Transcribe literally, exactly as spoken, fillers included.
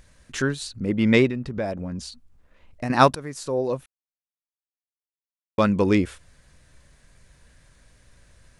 Truths may be made into bad ones, and out of a soul of unbelief.